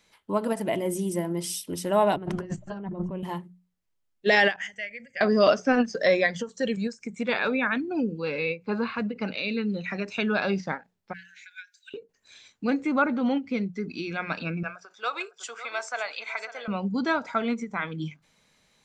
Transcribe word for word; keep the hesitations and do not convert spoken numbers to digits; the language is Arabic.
وجبة تبقى لذيذة، مش مش اللي هو بقى مجبرة بالظبط. انا باكلها. لا لا، هتعجبك قوي. هو اصلا س- يعني شفت ريفيوز كتيرة قوي عنه، وكذا حد كان قايل ان الحاجات حلوة قوي فعلا. وانتي برضو ممكن تبقي لما يعني لما تطلبي تشوفي مثلا ايه الحاجات اللي موجودة وتحاولي انتي تعمليها.